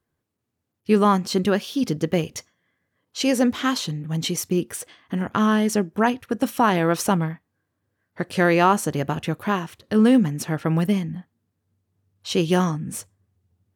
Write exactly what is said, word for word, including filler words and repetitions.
You launch into a heated debate. She is impassioned when she speaks, and her eyes are bright with the fire of summer. Her curiosity about your craft illumines her from within. She yawns.